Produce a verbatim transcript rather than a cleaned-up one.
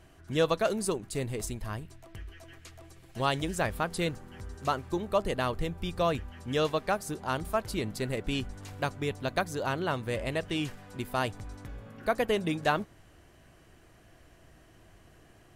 nhờ vào các ứng dụng trên hệ sinh thái. Ngoài những giải pháp trên, bạn cũng có thể đào thêm P-Coin nhờ vào các dự án phát triển trên hệ Pi, đặc biệt là các dự án làm về en ép tê, DeFi. Các cái tên đình đám